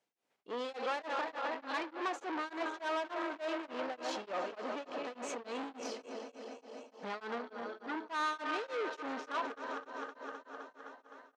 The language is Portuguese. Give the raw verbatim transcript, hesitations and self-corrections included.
E agora faz mais de uma semana que ela não veio ali na tia, ó. Pode ver que tá em silêncio. Ela não, não tá nem último, sabe?